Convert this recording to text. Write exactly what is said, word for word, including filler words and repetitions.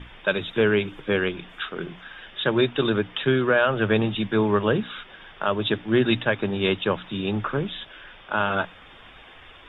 That is very, very true. So we've delivered two rounds of energy bill relief, uh, which have really taken the edge off the increase. Uh,